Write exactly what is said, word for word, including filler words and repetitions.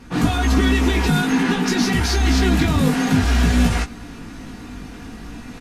Oh, it's beautifully done. That's a sensational goal.